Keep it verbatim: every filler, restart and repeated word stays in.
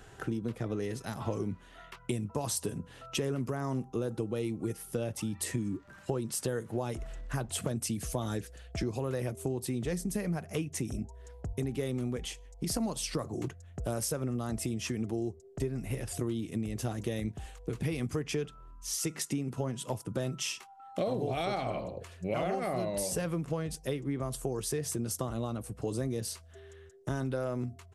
Cleveland Cavaliers at home in Boston. Jaylen Brown led the way with thirty-two points. Derek White had twenty-five. Drew Holiday had fourteen. Jason Tatum had eighteen in a game in which he somewhat struggled. Uh, seven of nineteen shooting the ball. Didn't hit a three in the entire game. But Peyton Pritchard, sixteen points off the bench. Oh, wow. Wow. Seven points, eight rebounds, four assists in the starting lineup for Porzingis. And um,